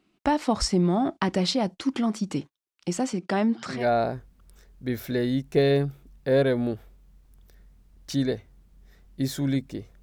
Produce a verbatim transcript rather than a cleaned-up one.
pas forcément attaché à toute l'entité. Et ça, c'est quand même très... Nga bifle ike eremu chile isulike